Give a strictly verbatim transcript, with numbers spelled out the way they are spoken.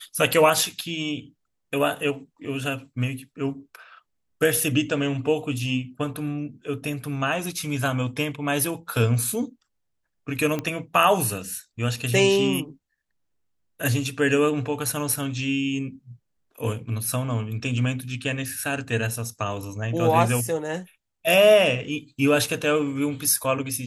Só que eu acho que eu, eu, eu já meio que eu percebi também um pouco de quanto eu tento mais otimizar meu tempo, mais eu canso, porque eu não tenho pausas. Eu acho que a gente Sim, a gente perdeu um pouco essa noção de ou, noção não, entendimento de que é necessário ter essas pausas, né? Então, um às vezes eu ócio, né? é, e, e eu acho que até eu vi um psicólogo esse